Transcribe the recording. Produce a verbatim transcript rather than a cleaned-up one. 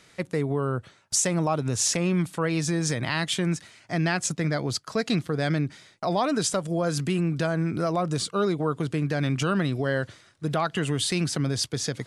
If they were saying a lot of the same phrases and actions, and that's the thing that was clicking for them. And a lot of this stuff was being done, a lot of this early work was being done in Germany, where the doctors were seeing some of this specific